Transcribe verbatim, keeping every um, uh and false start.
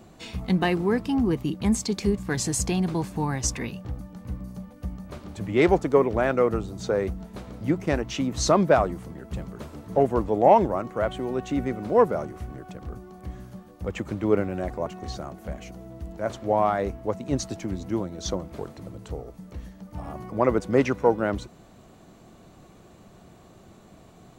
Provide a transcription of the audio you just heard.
and by working with the Institute for Sustainable Forestry. To be able to go to landowners and say, you can achieve some value from your timber. Over the long run, perhaps you will achieve even more value from your timber, but you can do it in an ecologically sound fashion. That's why what the Institute is doing is so important to the Mattole. Um, one of its major programs